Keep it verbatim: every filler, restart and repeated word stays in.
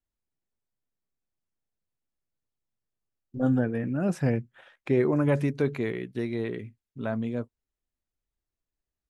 Ándale, ¿no? O sea, que un gatito que llegue la amiga